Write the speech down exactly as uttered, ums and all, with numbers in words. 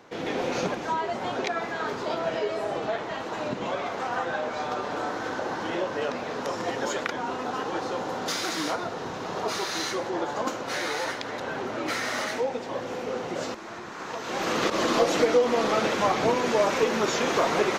Als we dan nog maar gewoon in de super.